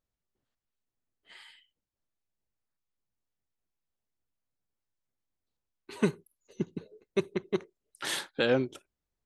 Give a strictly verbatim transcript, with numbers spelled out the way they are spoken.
فهمت.